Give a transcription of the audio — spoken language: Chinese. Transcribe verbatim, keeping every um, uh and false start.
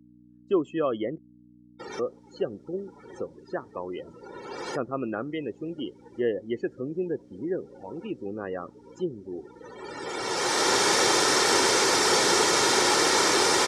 就需要沿着向东走下高原。像他们南边的兄弟，也也是曾经的敌人黄帝族那样进入